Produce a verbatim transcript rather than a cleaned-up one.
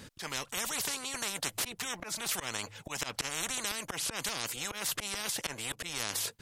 To mail everything you need to keep your business running with up to eighty-nine percent off U S P S and U P S.